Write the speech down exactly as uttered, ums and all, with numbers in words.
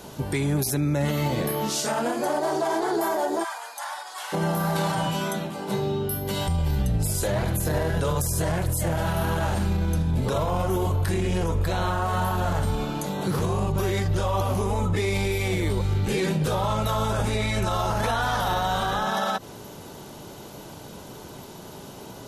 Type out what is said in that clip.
Bills and man. Серце до серця, до руки рука, губи до губів і до ноги нога.